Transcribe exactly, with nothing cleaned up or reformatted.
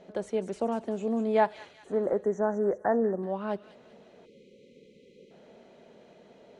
تسير بسرعة جنونية في الاتجاه المعاكس.